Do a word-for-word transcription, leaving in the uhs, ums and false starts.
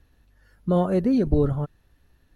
مائده برهانی